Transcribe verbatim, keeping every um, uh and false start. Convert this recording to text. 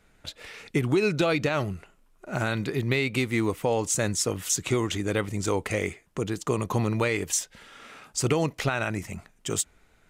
It will die down, and it may give you a false sense of security that everything's okay, but it's going to come in waves. So don't plan anything. Just